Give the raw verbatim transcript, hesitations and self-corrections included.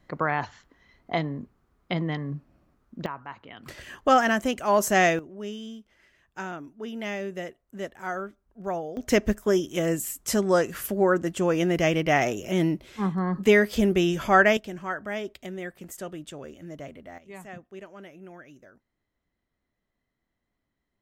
a breath and and then dive back in. Well, and I think also we um, we know that that our role typically is to look for the joy in the day-to-day, and mm-hmm. there can be heartache and heartbreak, and there can still be joy in the day-to-day. Yeah. So we don't want to ignore either.